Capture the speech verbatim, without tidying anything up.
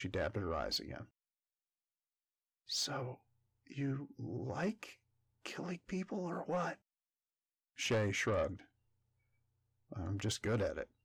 She dabbed at her eyes again. So, you like killing people or what? Shay shrugged. I'm just good at it.